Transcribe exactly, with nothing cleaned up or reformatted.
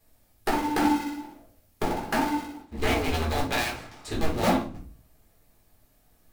Then we're going to go back to the wall.